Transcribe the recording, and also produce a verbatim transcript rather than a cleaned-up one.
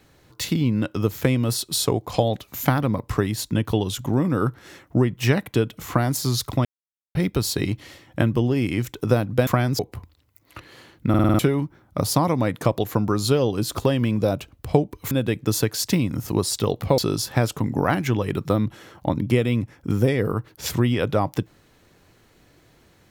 the famous so-called Fatima priest Nicholas Gruner rejected Francis' claim to papacy and believed that Ben Francis. Number two, a sodomite couple from Brazil is claiming that Pope Benedict the sixteenth was still Pope, has congratulated them on getting their three adopted